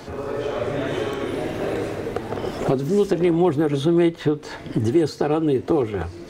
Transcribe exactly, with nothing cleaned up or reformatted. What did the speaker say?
Под внутренним можно разуметь вот две стороны тоже.